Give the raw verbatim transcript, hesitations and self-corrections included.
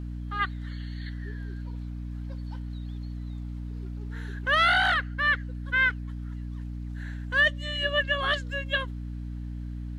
Anjing, cuma kelas tuh nyop.